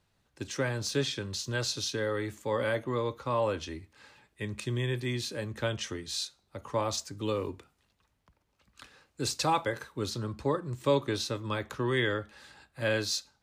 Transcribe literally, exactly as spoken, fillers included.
the transitions necessary for agroecology in communities and countries across the globe. This topic was an important focus of my career as